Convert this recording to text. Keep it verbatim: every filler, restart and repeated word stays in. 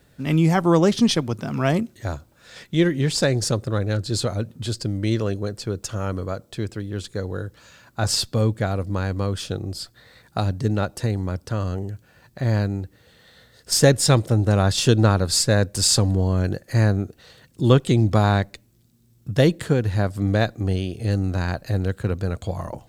and you have a relationship with them, right? Yeah. You're, you're saying something right now. Just, I just immediately went to a time about two or three years ago where I spoke out of my emotions, uh, did not tame my tongue, and said something that I should not have said to someone. And looking back, they could have met me in that and there could have been a quarrel.